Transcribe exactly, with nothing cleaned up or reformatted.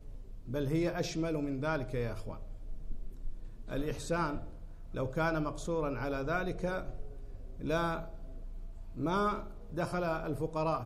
بل هي أشمل من ذلك يا أخوان. الإحسان لو كان مقصورا على ذلك لا ما دخل الفقراء